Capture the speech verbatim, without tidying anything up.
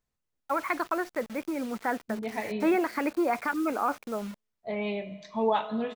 اول حاجه خالص شدتني المسلسل، دي حقيقة. هي اللي خلتني اكمل اصلا. آه هو نور